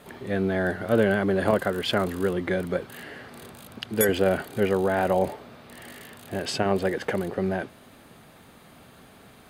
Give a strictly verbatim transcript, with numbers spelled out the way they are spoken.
in there. Other than that, I mean, the helicopter sounds really good, but there's a there's a rattle, and it sounds like it's coming from that